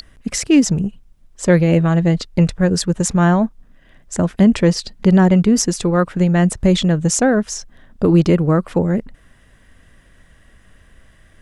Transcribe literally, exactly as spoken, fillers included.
"Excuse me," Sergei Ivanovich interposed with a smile. "Self-interest did not induce us to work for the emancipation of the serfs, but we did work for it."